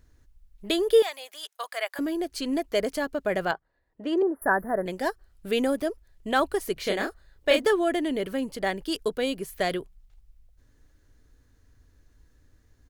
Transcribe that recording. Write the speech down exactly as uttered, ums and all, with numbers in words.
డిస్కీ అనేది ఒక రకమైన చిన్న తెరచాప పడవ, దీనిని సాధారణంగా వినోదం, నౌక శిక్షణ, పెద్ద ఓడను నిర్వహించడానికి ఉపయోగిస్తారు.